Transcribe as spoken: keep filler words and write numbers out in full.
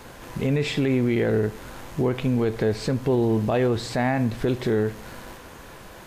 Initially we are working with a simple biosand filter